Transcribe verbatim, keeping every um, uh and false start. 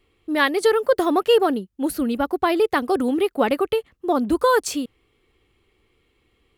ମ୍ୟାନେଜରଙ୍କୁ ଧମକେଇବନି । ମୁଁ ଶୁଣିବାକୁ ପାଇଲି ତାଙ୍କ ରୁମ୍‌ରେ କୁଆଡ଼େ ଗୋଟେ ବନ୍ଧୁକ ଅଛି ।